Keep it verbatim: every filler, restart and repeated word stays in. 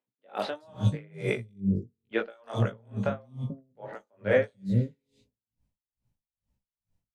Ya hacemos así. Yo te hago una pregunta, vos respondés.